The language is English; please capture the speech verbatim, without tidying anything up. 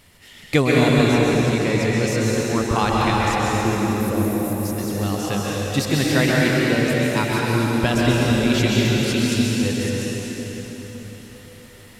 going on as you guys are listening to more podcasts as well. So just going to try to give you guys the absolute best information you've seen.